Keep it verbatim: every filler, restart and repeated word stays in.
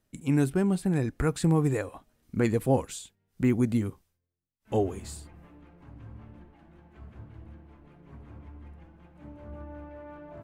y nos vemos en el próximo video. May the Force be with you, always.